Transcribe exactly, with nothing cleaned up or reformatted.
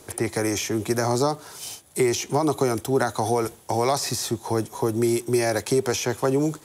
értékelésünk idehaza, és vannak olyan túrák, ahol, ahol azt hiszük, hogy, hogy mi, mi erre képesek vagyunk,